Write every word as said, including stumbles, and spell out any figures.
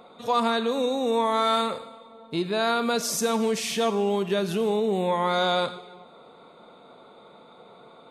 هلوعا إذا مسه الشر جزوعا